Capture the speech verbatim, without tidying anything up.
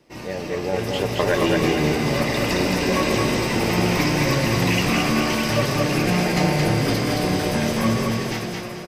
Yan, ganyan siya pakainin.